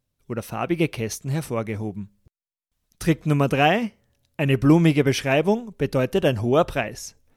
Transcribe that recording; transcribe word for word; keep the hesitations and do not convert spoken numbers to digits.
oder farbige Kästen hervorgehoben. Trick Nummer drei. Eine blumige Beschreibung bedeutet ein hoher Preis.